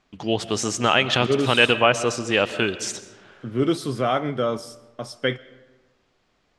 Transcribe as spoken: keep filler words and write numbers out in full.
groß bist. Das ist eine Eigenschaft, würdest, von der du weißt, dass du sie erfüllst. Würdest du sagen, dass Aspekt